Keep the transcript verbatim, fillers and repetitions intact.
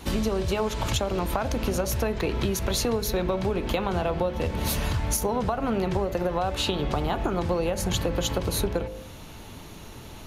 Видела девушку в черном фартуке за стойкой и спросила у своей бабули, кем она работает. Слово бармен мне было тогда вообще непонятно, но было ясно, что это что-то супер